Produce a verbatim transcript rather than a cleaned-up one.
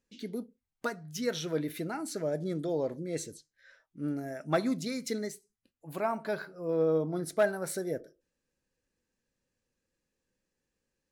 бы поддерживали финансово один доллар в месяц мою деятельность в рамках э, муниципального совета.